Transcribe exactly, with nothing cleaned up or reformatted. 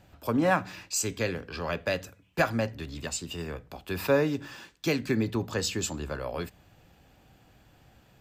Première, c'est qu'elles, je répète, permettent de diversifier votre portefeuille. Quelques métaux précieux sont des valeurs refuges.